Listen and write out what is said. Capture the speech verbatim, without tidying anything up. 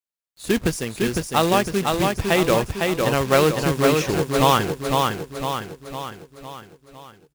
Super sinkers are likely to be paid off in a relatively short time.